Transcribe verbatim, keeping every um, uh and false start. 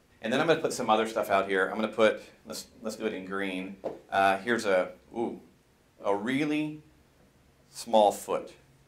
And then I'm going to put some other stuff out here. I'm going to put, let's, let's do it in green. Uh, here's a, ooh, a really small foot.